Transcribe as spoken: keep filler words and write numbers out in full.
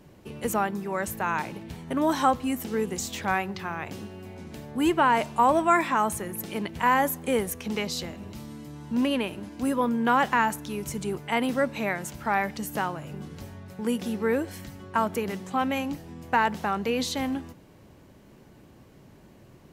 is on your side and will help you through this trying time. We buy all of our houses in as-is condition, meaning we will not ask you to do any repairs prior to selling. Leaky roof, outdated plumbing, bad foundation,